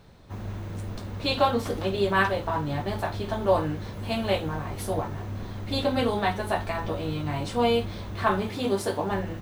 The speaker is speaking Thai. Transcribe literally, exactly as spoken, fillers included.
พี่ก็รู้สึกไม่ดีมากเลยตอนนี้เนื่องจากที่ต้องโดนเพ่งเล็งมาหลายส่วนพี่ก็ไม่รู้แม็กจะจัดการตัวเองยังไงช่วยทำให้พี่รู้สึกว่ามัน